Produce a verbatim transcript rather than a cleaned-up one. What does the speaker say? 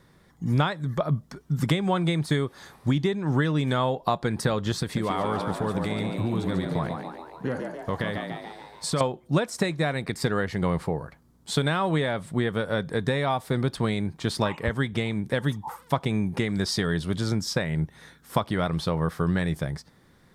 Night, the game one, game two, we didn't really know up until just a few hours before the game who was going to be playing. Yeah. Okay. So let's take that in consideration going forward. So now we have we have a, a day off in between, just like every game, every fucking game this series, which is insane. Fuck you, Adam Silver, for many things.